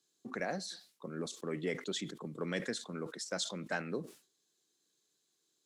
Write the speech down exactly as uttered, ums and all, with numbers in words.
involucras con los proyectos y te comprometes con lo que estás contando,